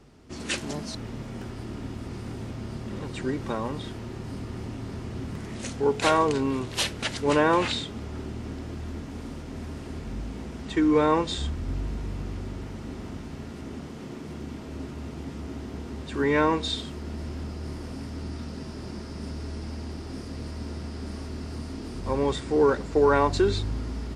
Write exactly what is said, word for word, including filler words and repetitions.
That's three pounds. Four pounds and one ounce. Two ounce. Three ounce. Almost four four ounces.